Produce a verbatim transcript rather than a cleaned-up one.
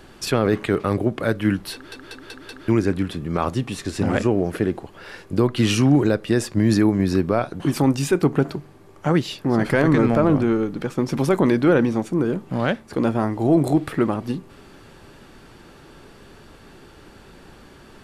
avec un groupe adulte. Nous, les adultes du mardi, puisque c'est ouais. le jour où on fait les cours. Donc, ils jouent la pièce Muséo Muséba. Ils sont dix-sept au plateau. Ah oui, on a quand même pas, pas mal de, de personnes. C'est pour ça qu'on est deux à la mise en scène d'ailleurs. Ouais. Parce qu'on avait un gros groupe le mardi.